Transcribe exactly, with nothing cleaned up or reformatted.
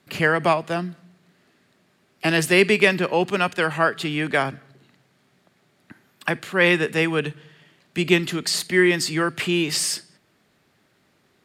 care about them. And as they begin to open up their heart to you, God, I pray that they would begin to experience your peace